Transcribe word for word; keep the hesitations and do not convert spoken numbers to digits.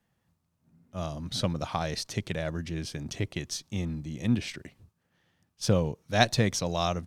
um, some of the highest ticket averages and tickets in the industry. So that takes a lot of